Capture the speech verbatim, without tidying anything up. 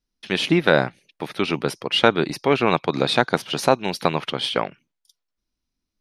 Śmieszliwe! Powtórzył bez potrzeby i spojrzał na Podlasiaka z przesadną stanowczością.